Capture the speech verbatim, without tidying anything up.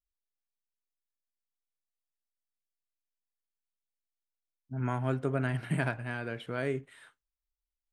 माहौल तो बनाए ना यार है आदर्श भाई।